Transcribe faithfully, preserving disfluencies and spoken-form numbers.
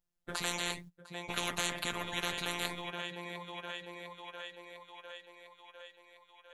रख लेंगे, दो टाइप के रूट भी रख लेंगे।